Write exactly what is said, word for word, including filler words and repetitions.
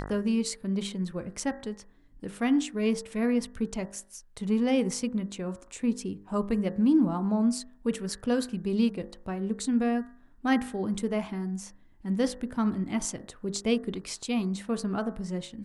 Though these conditions were accepted, the French raised various pretexts to delay the signature of the treaty, hoping that meanwhile Mons, which was closely beleaguered by Luxembourg, might fall into their hands, and thus become an asset which they could exchange for some other possession.